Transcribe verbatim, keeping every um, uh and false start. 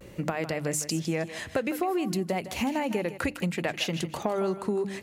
biodiversity here. But before we do that, can I get a quick introduction to Coral Coo,